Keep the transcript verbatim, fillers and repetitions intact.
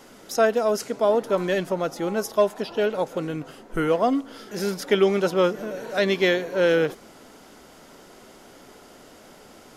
Seite ausgebaut. Wir haben mehr Informationen jetzt draufgestellt, auch von den Hörern. Es ist uns gelungen, dass wir einige äh,